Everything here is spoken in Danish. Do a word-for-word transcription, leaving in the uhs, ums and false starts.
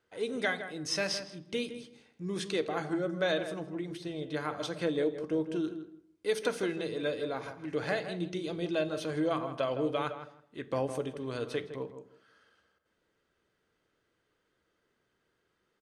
Ikke engang en SaaS-idé. Nu skal jeg bare høre dem, hvad er det for nogle problemstillinger, de har, og så kan jeg lave produktet efterfølgende, eller, eller vil du have en idé om et eller andet, og så høre, om der overhovedet var et behov for det, du havde tænkt på?